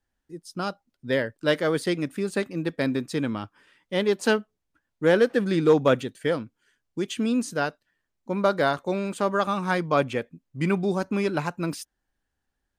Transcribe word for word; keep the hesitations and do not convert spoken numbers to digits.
It's not there. Like I was saying, it feels like independent cinema, and it's a relatively low budget film, which means that kumbaga kung sobra kang high budget, binubuhat mo yung lahat ng